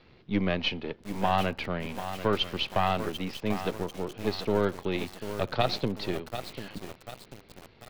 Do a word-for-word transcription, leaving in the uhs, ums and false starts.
You mentioned it, you monitoring, first responder, these things that we're historically accustomed to.